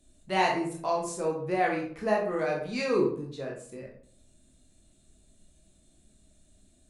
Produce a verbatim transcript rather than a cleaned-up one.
That is also very clever of you, the judge said.